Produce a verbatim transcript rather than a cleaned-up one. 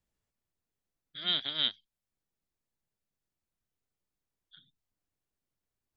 Mm-mm, mm-mm.